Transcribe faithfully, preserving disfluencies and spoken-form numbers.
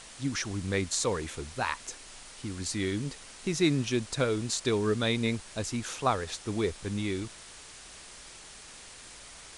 "You shall be made sorry for that," he resumed, his injured tone still remaining as he flourished the whip anew.